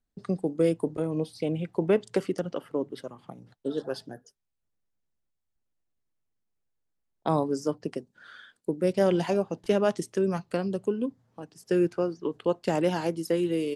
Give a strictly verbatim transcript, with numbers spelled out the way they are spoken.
ممكن كوباية، كوباية ونص، يعني هي الكوباية بتكفي تلات أفراد بصراحة يعني في الرز البسمتي. اه بالظبط كده. كوباية كده ولا حاجة، وحطيها بقى تستوي مع الكلام ده كله، هتستوي وتوز- وتوطي عليها عادي زي